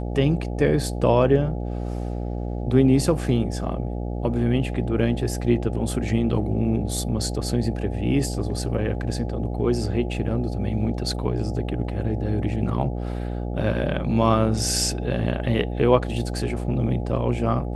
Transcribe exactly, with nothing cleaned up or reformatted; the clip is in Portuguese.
tem que ter a história do início ao fim, sabe? Obviamente que durante a escrita vão surgindo algumas situações imprevistas, você vai acrescentando coisas, retirando também muitas coisas daquilo que era a ideia original, é, mas é, eu acredito que seja fundamental já